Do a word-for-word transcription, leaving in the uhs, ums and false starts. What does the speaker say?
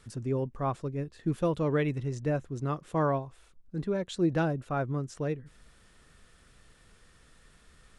said the old profligate, who felt already that his death was not far off, and who actually died five months later.